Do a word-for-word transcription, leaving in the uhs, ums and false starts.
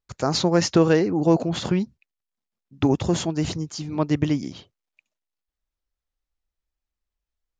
Certains sont restaurés ou reconstruits, d'autres sont définitivement déblayés.